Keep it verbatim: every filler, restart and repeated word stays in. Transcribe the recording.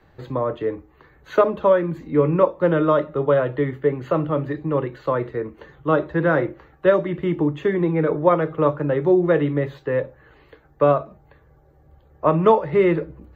margin. Sometimes you're not going to like the way I do things. Sometimes it's not exciting. Like today, there'll be people tuning in at one o'clock and they've already missed it. But I'm not here